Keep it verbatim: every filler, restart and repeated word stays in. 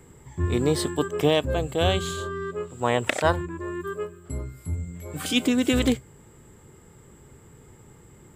Ini siput gepeng guys, lumayan besar. Widih widih widih.